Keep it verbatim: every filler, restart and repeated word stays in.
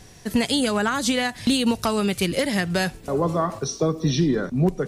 الاستثنائية والعاجلة لمقاومة الإرهاب. وضع استراتيجية متكاملة